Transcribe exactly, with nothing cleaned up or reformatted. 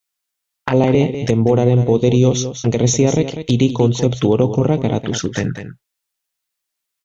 Hala ere, denboraren poderioz, greziarrek hiri-kontzeptu orokorra garatu zuten.